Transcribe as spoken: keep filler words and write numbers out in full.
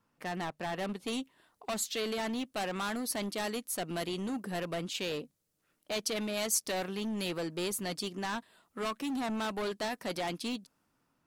દાયકાના પ્રારંભથી ઓસ્ટ્રેલિયાની પરમાણુ સંચાલિત સબમરીનનું ઘર બનશે. H M S Sterling naval base નજીકના રોકિંગહેમમાં બોલતા ખજાનચી